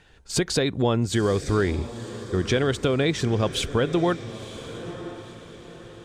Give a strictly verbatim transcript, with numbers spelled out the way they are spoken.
six eight one zero three. Your generous donation will help spread the word